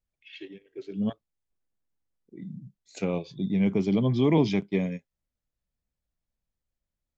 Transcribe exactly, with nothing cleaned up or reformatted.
İşte yemek hazırlamak, sağ ol. Yemek hazırlamak zor olacak yani.